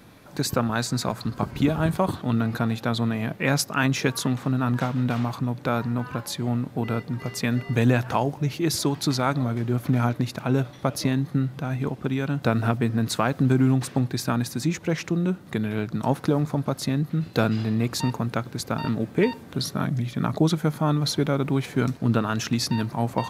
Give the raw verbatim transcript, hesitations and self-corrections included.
Das ist dann meistens auf dem Papier einfach und dann kann ich da so eine Ersteinschätzung von den Angaben da machen, ob da eine Operation oder ein Patient welle-tauglich ist sozusagen, weil wir dürfen ja halt nicht alle Patienten da hier operieren. Dann habe ich einen zweiten Berührungspunkt, ist die Anästhesiesprechstunde, generell die Aufklärung vom Patienten. Dann den nächsten Kontakt ist da im O P, das ist eigentlich das Narkoseverfahren, was wir da durchführen und dann anschließend auch